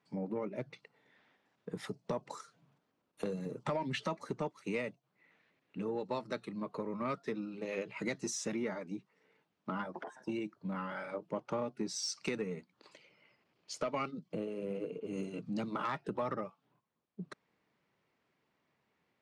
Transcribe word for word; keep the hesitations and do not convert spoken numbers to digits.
في موضوع الأكل في الطبخ. طبعا مش طبخ طبخ يعني اللي هو بافضك المكرونات الحاجات السريعة دي مع بفتيك مع بطاطس كده يعني. بس طبعا لما قعدت بره